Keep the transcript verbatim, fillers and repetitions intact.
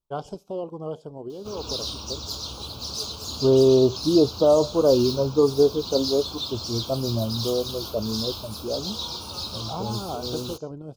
¿Has estado alguna vez en Oviedo o por aquí cerca? Pues sí, he estado por ahí unas dos veces tal vez porque estuve caminando en el Camino de Santiago. Ah, ese es el Entonces, Camino de